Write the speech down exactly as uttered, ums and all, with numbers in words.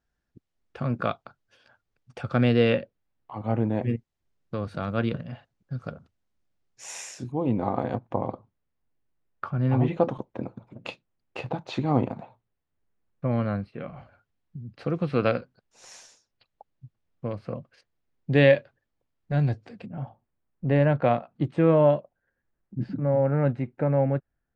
単価高めで、上がるね。でそうそう、上がるよね。だから、すごいな。やっぱ、金の動き、アメリカとかってなんか、け、桁違うんやね。そうなんですよ。それこそだ、そうそう。で、なんだったっけな。で、なんか、一応、その、俺の実家のおも